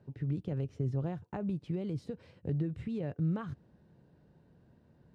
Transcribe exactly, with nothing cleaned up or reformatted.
au public avec ses horaires habituels et ce depuis mars.